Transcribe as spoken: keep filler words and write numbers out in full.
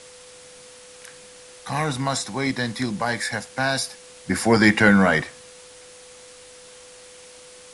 Cars must wait until bikes have passed before they turn right.